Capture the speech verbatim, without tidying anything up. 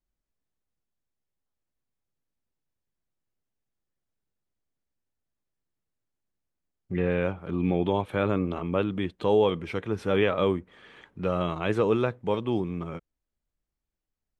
ياه، الموضوع فعلا عمال بيتطور بشكل سريع قوي. ده عايز اقول لك برضو ان